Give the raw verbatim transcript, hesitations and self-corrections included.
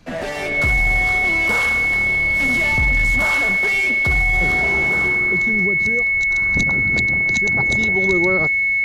Aucune voiture. C'est parti, bon ben voilà.